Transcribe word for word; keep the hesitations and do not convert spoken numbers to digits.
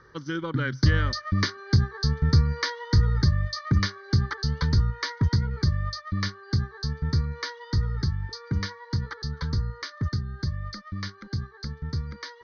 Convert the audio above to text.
Silber bleibst, yeah.